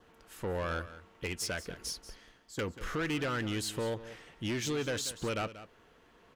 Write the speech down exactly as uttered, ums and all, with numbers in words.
for eight seconds. So pretty darn useful. Usually they're split up